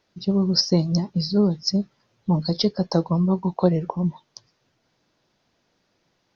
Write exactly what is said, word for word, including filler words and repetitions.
uburyo bwo gusenya izubatse mu gace katagomba gukorerwamo